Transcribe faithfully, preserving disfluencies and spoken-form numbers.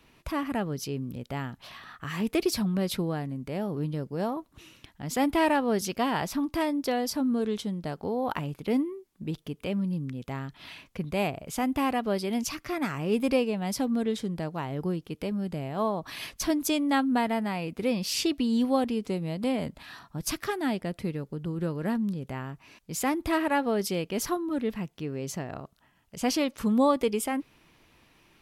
산타 할아버지입니다. 아이들이 정말 좋아하는데요. 왜냐고요? 산타 할아버지가 성탄절 선물을 준다고 아이들은 믿기 때문입니다. 근데 산타 할아버지는 착한 아이들에게만 선물을 준다고 알고 있기 때문에요. 천진난만한 아이들은 십이월이 되면은 착한 아이가 되려고 노력을 합니다. 산타 할아버지에게 선물을 받기 위해서요. 사실 부모들이 산